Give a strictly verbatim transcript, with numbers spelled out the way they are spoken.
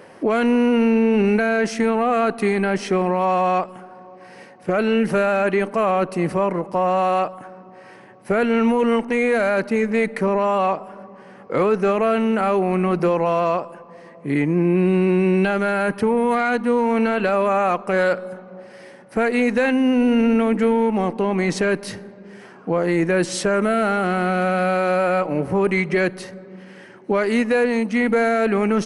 والناشرات نشرا فالفارقات فرقا فالملقيات ذكرا عذرا أو نذرا إنما توعدون لواقع فإذا النجوم طمست وإذا السماء فرجت وإذا الجبال نسفت